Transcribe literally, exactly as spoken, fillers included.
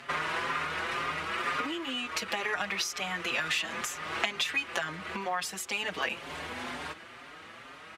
We need to better understand the oceans and treat them more sustainably.